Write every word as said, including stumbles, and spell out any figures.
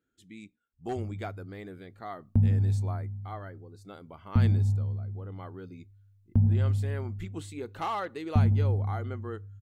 be boom, we got the main event card, and it's like, all right, well, it's nothing behind this though. Like, what am I really? You know what I'm saying? When people see a card, they be like, yo, I remember